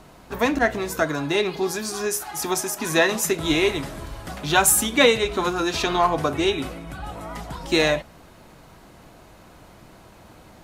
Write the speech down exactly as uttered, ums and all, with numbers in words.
Eu vou entrar aqui no Instagram dele, inclusive se vocês, se vocês quiserem seguir ele, já siga ele que eu vou estar deixando o arroba dele, que é